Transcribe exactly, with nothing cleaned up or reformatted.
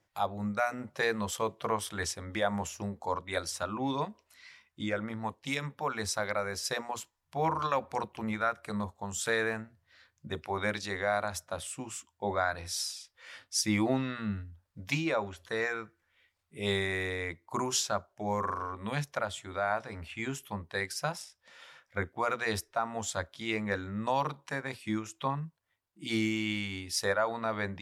abundante, nosotros les enviamos un cordial saludo y al mismo tiempo les agradecemos por la oportunidad que nos conceden de poder llegar hasta sus hogares. Si un día usted eh, cruza por nuestra ciudad en Houston, Texas, recuerde, estamos aquí en el norte de Houston y será una bendición